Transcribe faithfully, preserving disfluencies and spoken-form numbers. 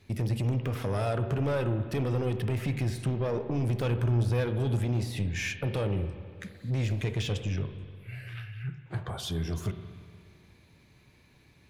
E temos aqui muito para falar. O primeiro, o tema da noite, Benfica e Setúbal, um vitória por um zero, gol do Vinícius. António, diz-me o que é que achaste do jogo. Epá, sei, o jogo foi